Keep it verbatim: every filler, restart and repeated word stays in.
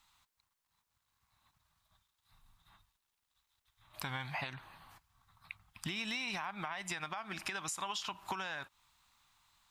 تمام، حلو. ليه ليه يا عم؟ عادي، انا بعمل كده، بس انا بشرب كولا.